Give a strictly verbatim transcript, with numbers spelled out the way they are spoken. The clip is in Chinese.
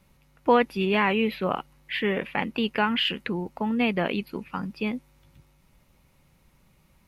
波吉亚寓所是梵蒂冈使徒宫内的一组房间。